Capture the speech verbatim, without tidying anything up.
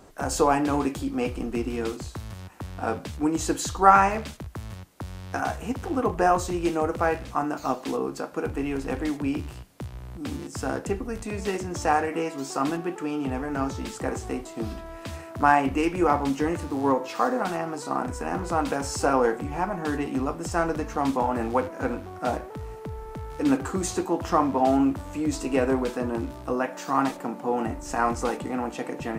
uh, so I know to keep making videos. Uh, when you subscribe, uh, hit the little bell so you get notified on the uploads. I put up videos every week. It's uh, typically Tuesdays and Saturdays with some in between. You never know, so you just gotta stay tuned. My debut album, Journey Through the World, charted on Amazon. It's an Amazon bestseller. If you haven't heard it, you love the sound of the trombone and what an, uh, an acoustical trombone fused together with an, an electronic component sounds like, you're gonna want to check out Journey